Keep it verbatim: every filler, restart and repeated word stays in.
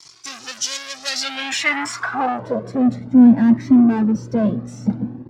Did Virginia resolutions call for joint action by the states?